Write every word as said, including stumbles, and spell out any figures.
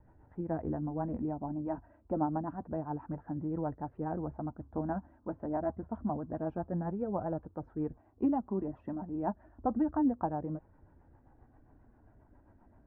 خيرة إلى الموانئ اليابانية، كما منعت بيع لحم الخنزير والكافيار وسمك التونة والسيارات الفخمة والدراجات النارية وآلات التصوير إلى كوريا الشمالية تطبيقا لقرار